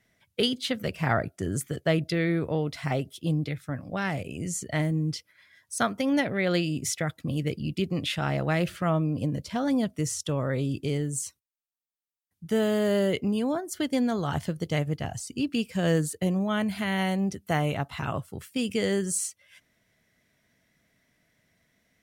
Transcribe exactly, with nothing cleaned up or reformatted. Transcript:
each of the characters that they do all take in different ways. And something that really struck me that you didn't shy away from in the telling of this story is the nuance within the life of the Devadasi, because on one hand they are powerful figures,